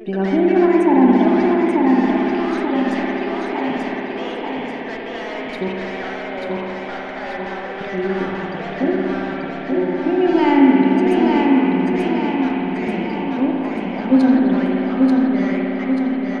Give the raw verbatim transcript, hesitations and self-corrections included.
우리가 훌륭한 사람이라고 훌륭한 사람이라고 훌륭한 세상, 세상, 세상, 가보정도, 가보정도, 가보정도.